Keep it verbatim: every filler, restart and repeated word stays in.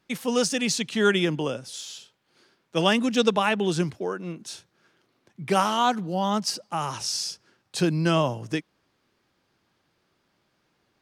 felicity, security, and bliss. The language of the Bible is important. God wants us to know that